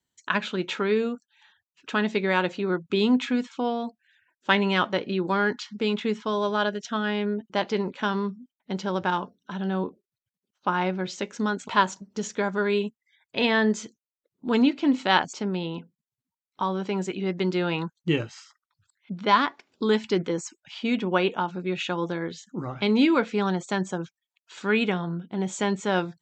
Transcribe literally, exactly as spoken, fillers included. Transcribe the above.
actually true, trying to figure out if you were being truthful, finding out that you weren't being truthful a lot of the time. That didn't come until about, I don't know, five or six months past discovery. And when you confessed to me all the things that you had been doing, yes, that lifted this huge weight off of your shoulders. Right. And you were feeling a sense of freedom and a sense of